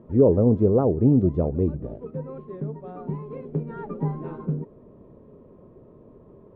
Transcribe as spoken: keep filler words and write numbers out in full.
violão de Laurindo de Almeida.